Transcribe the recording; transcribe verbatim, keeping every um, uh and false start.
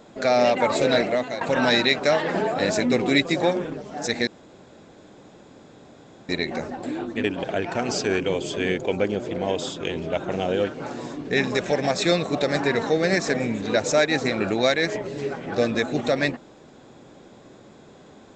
Cada persona que trabaja de forma directa en el sector turístico se genera directa. El alcance de los eh, convenios firmados en la jornada de hoy. El de formación justamente de los jóvenes en las áreas y en los lugares donde justamente